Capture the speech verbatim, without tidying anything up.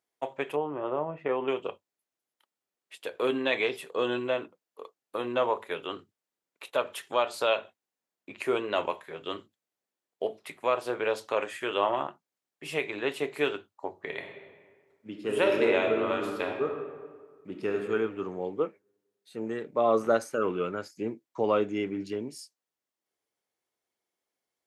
Muhabbet olmuyordu ama şey oluyordu. İşte önüne geç, önünden önüne bakıyordun. Kitapçık varsa iki önüne bakıyordun. Optik varsa biraz karışıyordu ama bir şekilde çekiyorduk kopyayı. Bir kere Güzeldi şöyle yani bir durum üniversite. oldu. Bir kere şöyle bir durum oldu. Şimdi bazı dersler oluyor, nasıl diyeyim, kolay diyebileceğimiz.